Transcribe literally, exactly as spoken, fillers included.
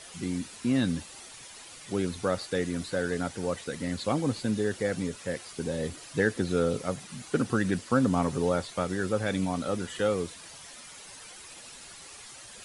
be in Williams-Brice Stadium Saturday night to watch that game. So I'm going to send Derek Abney a text today. Derek is a, I've been a pretty good friend of mine over the last five years. I've had him on other shows.